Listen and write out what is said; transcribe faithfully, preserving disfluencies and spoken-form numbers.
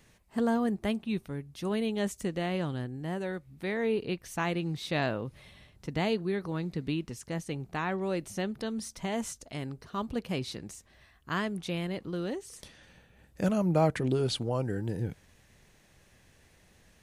Hello, and thank you for joining us today on another very exciting show. Today, we're going to be discussing thyroid symptoms, tests, and complications. I'm Janet Lewis. And I'm Doctor Lewis Wondern.